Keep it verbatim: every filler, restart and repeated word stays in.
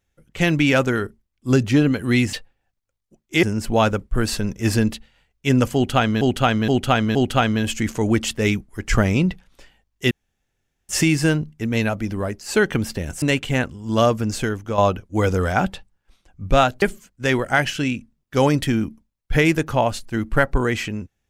can be other legitimate reasons why the person isn't in the full-time, full-time, full-time, full-time ministry for which they were trained. It season, it may not be the right circumstance. They can't love and serve God where they're at. But if they were actually going to pay the cost through preparation